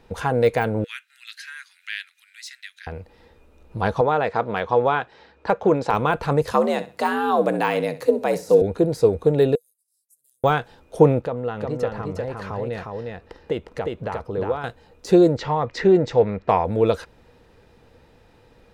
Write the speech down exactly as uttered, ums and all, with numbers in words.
สำคัญในการวัดมูลค่าของแบรนด์ของคุณด้วยเช่นเดียวกันหมายความว่าอะไรครับหมายความว่าถ้าคุณสามารถทำให้เขาเนี่ยก้าวบันไดเนี่ยขึ้นไปสูงขึ้นสูงขึ้นเรื่อยๆว่าคุณกำลังที่จะทำให้เขาเนี่ยติดกับดักหรือว่าชื่นชอบชื่นชมต่อมูลค่า